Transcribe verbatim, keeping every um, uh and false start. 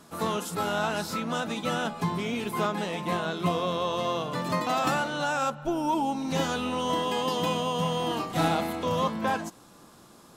Στα σημαδιά ήρθα με γυαλό, αλλά που μυαλό κι αυτό κατσ...